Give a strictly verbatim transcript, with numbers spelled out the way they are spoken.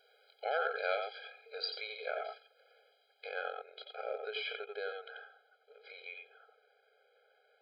R F is V F, and uh, this should have been V